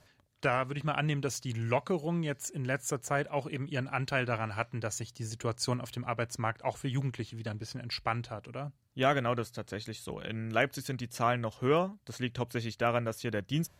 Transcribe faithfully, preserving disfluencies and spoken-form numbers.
Da würde ich mal annehmen, dass die Lockerungen jetzt in letzter Zeit auch eben ihren Anteil daran hatten, dass sich die Situation auf dem Arbeitsmarkt auch für Jugendliche wieder ein bisschen entspannt hat, oder? Ja, genau, das ist tatsächlich so. In Leipzig sind die Zahlen noch höher. Das liegt hauptsächlich daran, dass hier der Dienst